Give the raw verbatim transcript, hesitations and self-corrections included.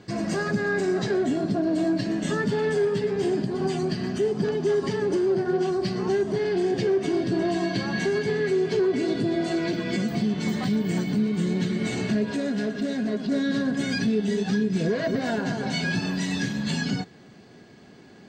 Haja, haja, gini gini, oba.